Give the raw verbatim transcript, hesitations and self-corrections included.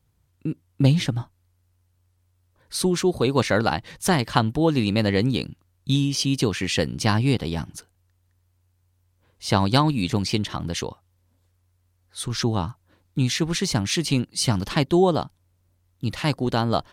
嗯，没什么。苏叔回过神来，再看玻璃里面的人影，依稀就是沈佳悦的样子。小妖语重心长地说：“苏叔啊，你是不是想事情想得太多了？你太孤单了，